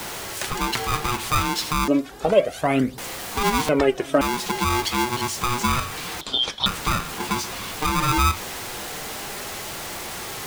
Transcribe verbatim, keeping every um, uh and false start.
I make a frame. I make the frame.